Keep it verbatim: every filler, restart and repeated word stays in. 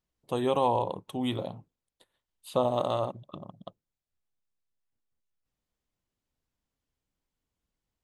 طيارة طويلة يعني. ف